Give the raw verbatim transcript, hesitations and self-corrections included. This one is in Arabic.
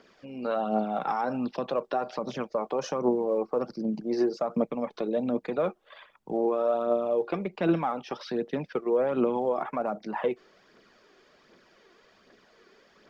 آه، عن الفترة بتاعة تسعتاشر تسعتاشر وفترة الإنجليزي ساعة ما كانوا محتليننا وكده. و- وكان بيتكلم عن شخصيتين في الرواية، اللي هو أحمد عبد الحي